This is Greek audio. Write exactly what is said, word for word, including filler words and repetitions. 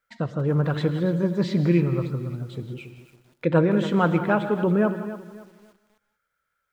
Αυτά τα δύο μεταξύ τους δεν, δεν, δεν συγκρίνονται αυτά τα μεταξύ τους. Και τα δύο είναι σημαντικά στον τομέα